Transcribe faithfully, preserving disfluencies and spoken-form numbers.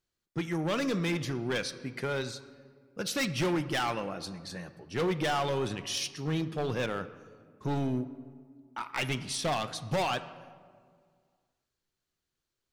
But you're running a major risk because, let's take Joey Gallo as an example. Joey Gallo is an extreme pull hitter who, I think he sucks, but